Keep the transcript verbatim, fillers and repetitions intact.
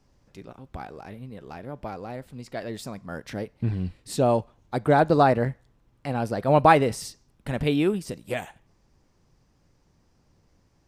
dude, I'll buy a lighter. You need a lighter? I'll buy a lighter from these guys. They just sound like merch, right? Mm-hmm. So I grabbed the lighter, and I was like, I want to buy this. Can I pay you? He said, yeah.